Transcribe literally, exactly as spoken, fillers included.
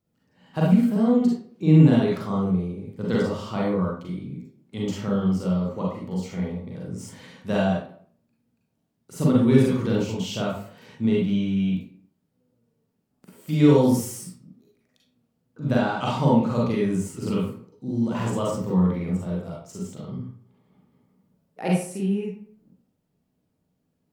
Have you found in that economy that there's a hierarchy in terms of what people's training is? That someone who is a credentialed chef maybe feels that a home cook is sort of has less authority inside of that system? I see